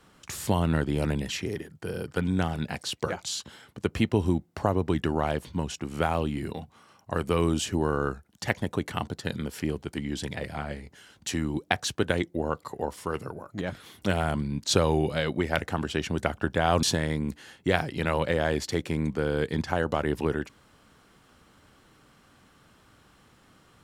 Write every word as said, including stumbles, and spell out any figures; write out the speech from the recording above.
fun are the uninitiated, the the non-experts. Yeah. But the people who probably derive most value are those who are technically competent in the field that they're using A I to expedite work or further work. Yeah. Um, so uh, we had a conversation with Doctor Dowd saying, yeah, you know, A I is taking the entire body of literature